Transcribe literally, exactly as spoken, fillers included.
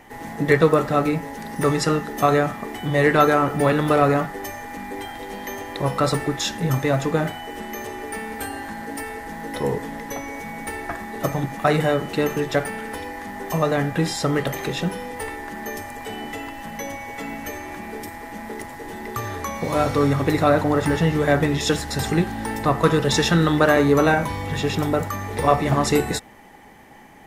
Date of birth आ गई, domicile आ गया, married आ गया, मोबाइल नंबर आ गया। तो आपका सब कुछ यहाँ पे आ चुका है। तो अब हम I have carefully checked all the entries, submit application. तो यहाँ पे लिखा गया congratulation you have been registered successfully. तो आपका जो रजिस्ट्रेशन नंबर है ये वाला है रजिस्ट्रेशन नंबर। तो आप यहाँ से इस